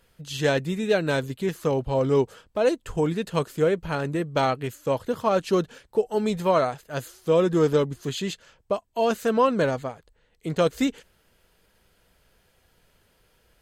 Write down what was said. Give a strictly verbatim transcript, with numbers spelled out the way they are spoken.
جدیدی در نزدیکی سائوپائولو برای تولید تاکسی‌های پرنده برقی ساخته خواهد شد که امیدوار است از سال دو هزار و بیست و شش به آسمان برود. این تاکسی